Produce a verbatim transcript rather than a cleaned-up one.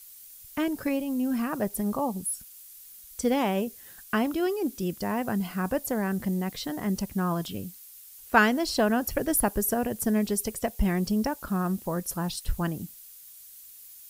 and creating new habits and goals. Today, I'm doing a deep dive on habits around connection and technology. Find the show notes for this episode at synergistics step parenting dot com forward slash 20.